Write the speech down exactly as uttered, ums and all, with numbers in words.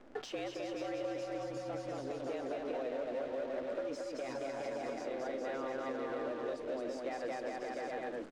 Chance is pretty scattered, I can say right now. At this point, scattered.